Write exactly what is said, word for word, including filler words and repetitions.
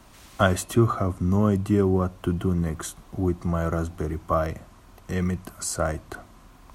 I still have no idea what to do next with my Raspberry Pi, Emmett sighed.